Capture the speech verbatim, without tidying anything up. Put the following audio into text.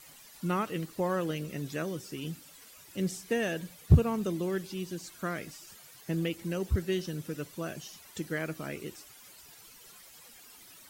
not in quarreling and jealousy. Instead, put on the Lord Jesus Christ and make no provision for the flesh to gratify its